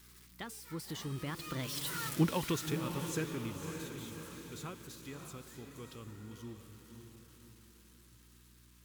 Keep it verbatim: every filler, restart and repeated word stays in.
Das wusste schon Bert Brecht. Und auch das Theater Zeppelin weiß es. Weshalb es derzeit vor Göttern nur so